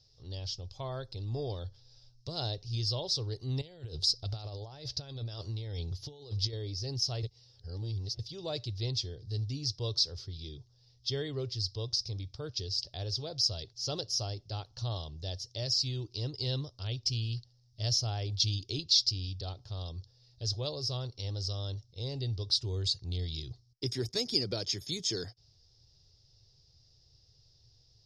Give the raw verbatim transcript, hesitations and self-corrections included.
National Park, and more. But he has also written narratives about a lifetime of mountaineering full of Jerry's insight. If you like adventure, then these books are for you. Jerry Roach's books can be purchased at his website, summit site dot com. That's S U M M I T S I G H T dot com, as well as on Amazon and in bookstores near you. If you're thinking about your future,